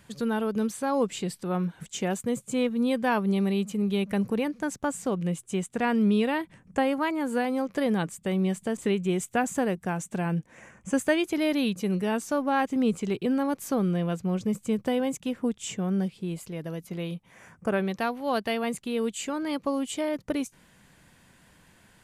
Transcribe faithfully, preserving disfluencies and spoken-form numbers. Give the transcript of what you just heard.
международным сообществом. В частности, в недавнем рейтинге конкурентоспособности стран мира Тайвань занял тринадцатое место среди ста сорока стран. Составители рейтинга особо отметили инновационные возможности тайваньских ученых и исследователей. Кроме того, тайваньские ученые получают престиж